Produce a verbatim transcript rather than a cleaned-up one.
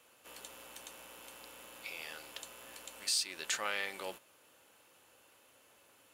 And we see the triangle